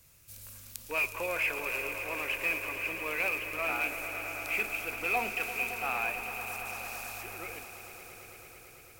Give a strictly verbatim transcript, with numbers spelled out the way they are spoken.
Well, Corsia was a, one of us came from somewhere else, but I mean, ships that belonged to them. Aye.